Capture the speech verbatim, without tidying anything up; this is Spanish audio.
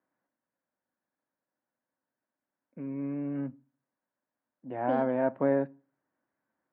Mm, ya, Sí. vea, pues.